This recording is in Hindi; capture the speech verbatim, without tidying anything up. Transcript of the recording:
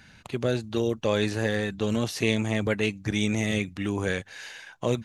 के पास दो टॉयज है, दोनों सेम है, बट एक ग्रीन है एक ब्लू है। और